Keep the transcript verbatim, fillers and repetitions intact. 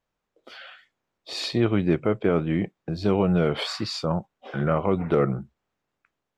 six rue des Pas Perdus, zéro neuf, six cents La Roque-d'Olm